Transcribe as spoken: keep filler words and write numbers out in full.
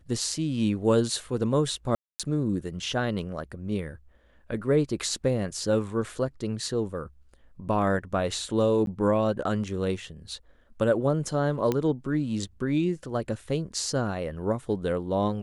The sea was for the most part smooth and shining like a mirror, a great expanse of reflecting silver, barred by slow, broad undulations, but at one time a little breeze breathed like a faint sigh and ruffled their long